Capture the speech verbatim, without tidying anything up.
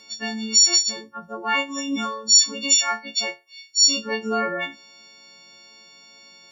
The new system of the widely known Swedish architect Sigrid Lorentz.